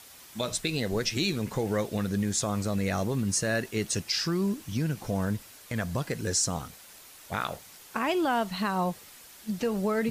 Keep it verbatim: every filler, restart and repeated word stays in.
Well, speaking of which, he even co-wrote one of the new songs on the album and said it's a true unicorn in a bucket list song. Wow. I love how the word